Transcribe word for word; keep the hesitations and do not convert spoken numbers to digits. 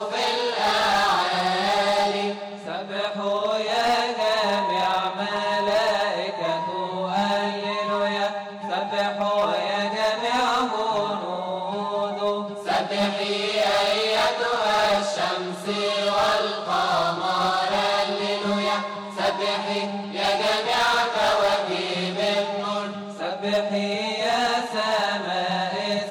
بالأعالي سبحوا يا جميع ملائكة هللويا سبحوا يا جميع جنود سبحي أيتها الشمس والقمر هللويا سبحي يا جميع كواكب النور سبحي يا سماء